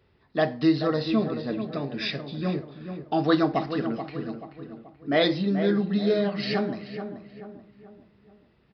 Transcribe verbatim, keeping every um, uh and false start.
La désolation des habitants de Châtillon en voyant partir leur curé, mais ils ne l'oublièrent jamais.